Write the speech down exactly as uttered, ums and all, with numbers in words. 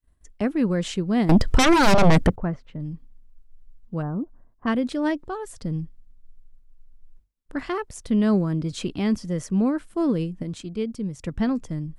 Everywhere she went, Pollyanna met the question, "Well, how did you like Boston?" Perhaps to no one did she answer this more fully than she did to Mister Pendleton.